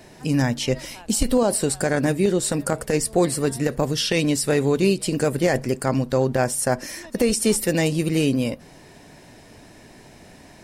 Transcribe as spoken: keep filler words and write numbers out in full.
иначе. И ситуацию с коронавирусом как-то использовать для повышения своего рейтинга вряд ли кому-то удастся. Это естественное явление.